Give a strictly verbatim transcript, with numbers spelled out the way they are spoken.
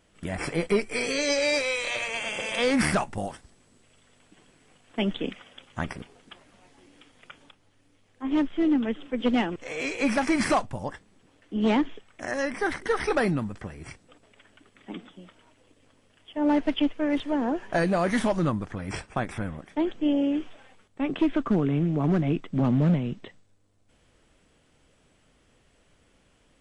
Yes, it, it, it is Stockport. Thank you. Thank you. I have two numbers for Genome. Is that in Stockport? Yes. Uh, just, just the main number, please. Thank you. Shall I put you through as well? Uh, no, I just want the number, please. Thanks very much. Thank you. Thank you for calling one one eight one one eight.